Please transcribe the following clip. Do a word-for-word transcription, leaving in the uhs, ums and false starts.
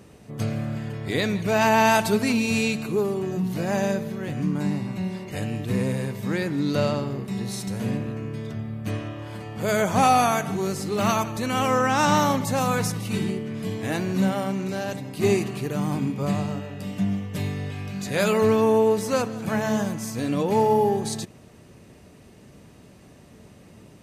In battle the equal of every man and every love to stand. Her heart was locked in a round tower's keep, and none that gate could unbar. Till Rosa prancing oh